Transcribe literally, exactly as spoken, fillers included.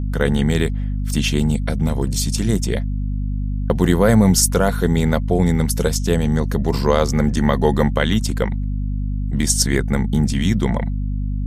крайней мере, в течение одного десятилетия. Обуреваемым страхами и наполненным страстями мелкобуржуазным демагогом-политиком, бесцветным индивидуумом,